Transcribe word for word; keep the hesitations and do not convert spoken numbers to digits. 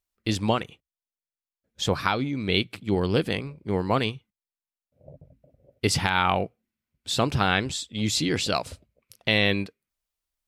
is money. So how you make your living, your money, is how sometimes you see yourself. And